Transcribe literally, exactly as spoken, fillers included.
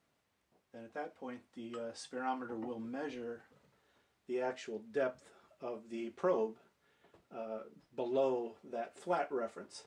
then at that point the uh, spherometer will measure the actual depth of the probe uh, below that flat reference.